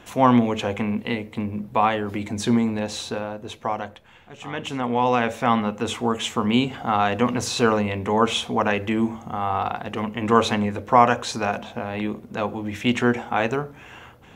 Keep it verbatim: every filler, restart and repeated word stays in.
form in which I can, it can buy or be consuming this, uh, this product. I should mention that while I have found that this works for me, uh, I don't necessarily endorse what I do. Uh, I don't endorse any of the products that, uh, you, that will be featured either.